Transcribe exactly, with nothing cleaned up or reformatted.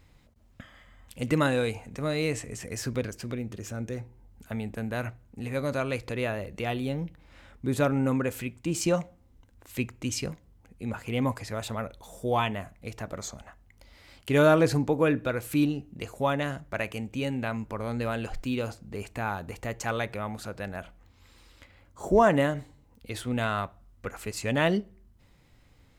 El tema de hoy. El tema de hoy es súper, súper interesante, a mi entender. Les voy a contar la historia de, de alguien. Voy a usar un nombre ficticio. Ficticio. Imaginemos que se va a llamar Juana, esta persona. Quiero darles un poco el perfil de Juana para que entiendan por dónde van los tiros de esta, de esta charla que vamos a tener. Juana es una profesional